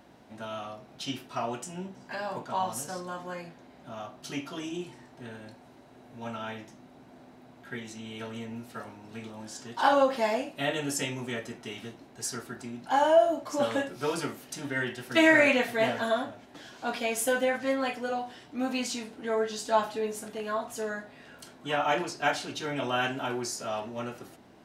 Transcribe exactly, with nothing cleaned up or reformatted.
the Chief Powhatan, oh, Pocahontas. Oh, so lovely. Uh, Pleakley, the one-eyed crazy alien from Lilo and Stitch. Oh, okay. And in the same movie I did David, the surfer dude. Oh, cool. So th those are two very different. Very different, yeah. uh-huh. Okay, so there have been like little movies you, you were just off doing something else, or? Yeah, I was actually, during Aladdin, I was uh, one of the